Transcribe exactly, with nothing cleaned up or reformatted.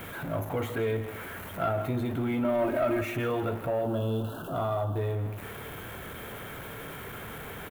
And of course, the uh, Teams Arduino audio shield that Paul made, uh, the